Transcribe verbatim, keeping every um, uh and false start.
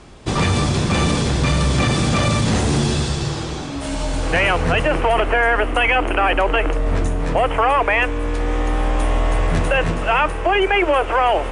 Damn, they just want to tear everything up tonight, don't they? What's wrong, man? That's, uh, what do you mean what's wrong?